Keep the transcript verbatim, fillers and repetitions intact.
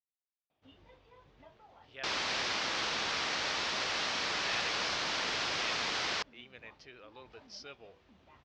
He has even into a little bit civil